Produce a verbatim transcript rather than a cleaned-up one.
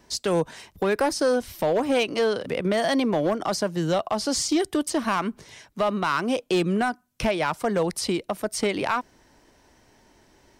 stå bryggersædet, forhænget, maden i morgen og så videre. Og så siger du til ham, hvor mange emner kan jeg få lov til at fortælle i aften?